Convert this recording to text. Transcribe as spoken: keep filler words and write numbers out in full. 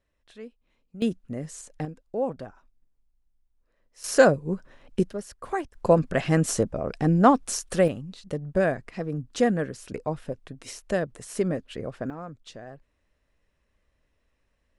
neatness and order. So it was quite comprehensible and not strange that Burke, having generously offered to disturb the symmetry of an armchair,